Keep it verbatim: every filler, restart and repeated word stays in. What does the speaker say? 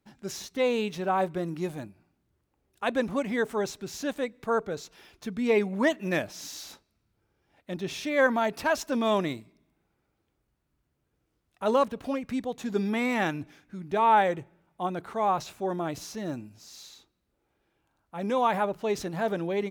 the stage that I've been given. I've been put here for a specific purpose, to be a witness and to share my testimony. I love to point people to the man who died on the cross for my sins. I know I have a place in heaven waiting